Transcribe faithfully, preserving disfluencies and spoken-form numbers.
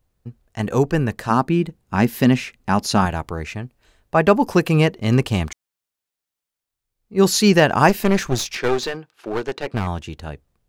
and open the copied iFinish Outside operation by double-clicking it in the CAM tree. You'll see that iFinish was chosen for the technology type.